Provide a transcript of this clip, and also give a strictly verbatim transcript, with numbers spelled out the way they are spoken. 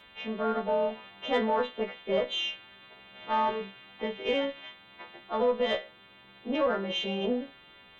convertible Kenmore six stitch. Um, this is a little bit newer machine.